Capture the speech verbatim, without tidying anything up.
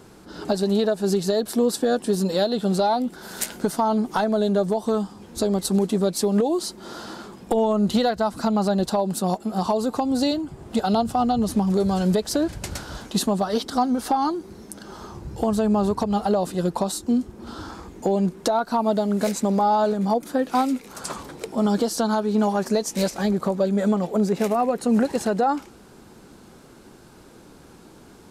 als wenn jeder für sich selbst losfährt. Wir sind ehrlich und sagen, wir fahren einmal in der Woche, sag ich mal, zur Motivation los. Und jeder darf, kann mal seine Tauben zu, nach Hause kommen sehen. Die anderen fahren dann, das machen wir immer im Wechsel. Diesmal war ich dran mit Fahren. Und sag ich mal, so kommen dann alle auf ihre Kosten. Und da kam er dann ganz normal im Hauptfeld an. Und auch gestern habe ich ihn auch als letzten erst eingekauft, weil ich mir immer noch unsicher war. Aber zum Glück ist er da.